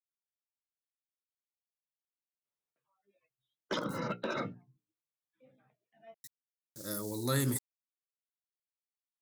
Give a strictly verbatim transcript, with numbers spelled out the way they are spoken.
آه والله